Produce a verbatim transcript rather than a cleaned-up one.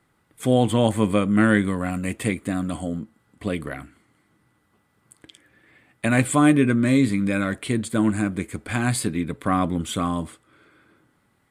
falls off of a merry-go-round, they take down the whole playground. And I find it amazing that our kids don't have the capacity to problem solve